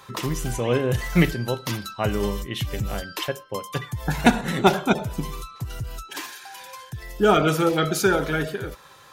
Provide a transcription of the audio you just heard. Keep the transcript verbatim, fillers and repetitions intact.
begrüßen soll mit den Worten: Hallo, ich bin ein Chatbot. Ja, das, da bist du ja gleich